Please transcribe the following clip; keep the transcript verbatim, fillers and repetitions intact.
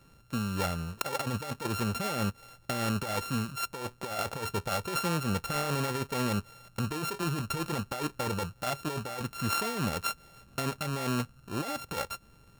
the, um, an event that was in town, and uh, he spoke, uh, of course, with politicians and the town and everything, and, and basically he'd taken a bite out of a Buffalo barbecue sandwich, and, and then left it.